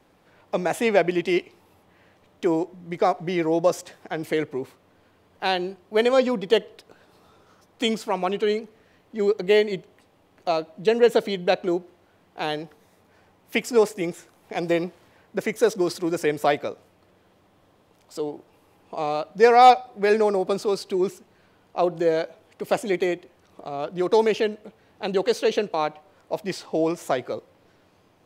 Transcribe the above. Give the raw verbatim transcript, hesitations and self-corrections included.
a massive ability to become, be robust and fail-proof. And whenever you detect things from monitoring, you again, it uh, generates a feedback loop and fix those things, and then the fixes goes through the same cycle. So uh, there are well-known open source tools out there to facilitate uh, the automation and the orchestration part of this whole cycle.